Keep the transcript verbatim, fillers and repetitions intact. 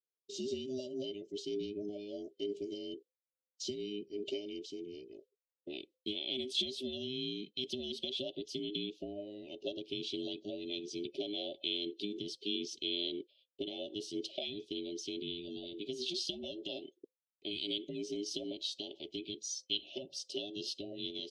This is a love letter for Cindy Romero and for the city and county of San Diego. Right. Yeah, and it's just really, it's a really special opportunity for a publication like Glory Magazine to come out and do this piece and put out this entire thing on San Diego Law because it's just so well done. And, and it brings in so much stuff. I think it's, it helps tell the story of this